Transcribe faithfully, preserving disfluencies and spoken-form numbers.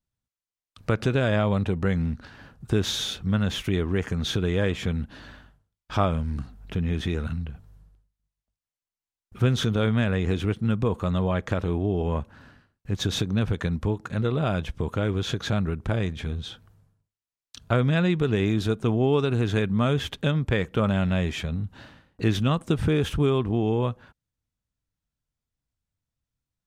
But today I want to bring this ministry of reconciliation home to New Zealand. Vincent O'Malley has written a book on the Waikato War. It's a significant book and a large book, over six hundred pages. O'Malley believes that the war that has had most impact on our nation is not the First World War